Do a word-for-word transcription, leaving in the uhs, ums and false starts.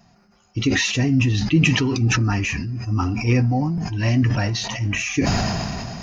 It exchanges digital information among airborne, land-based and ship.